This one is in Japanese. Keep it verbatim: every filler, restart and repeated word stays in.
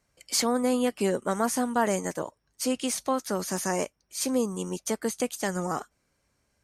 少年野球、ママさんバレーなど、地域スポーツを支え、市民に密着してきたのは、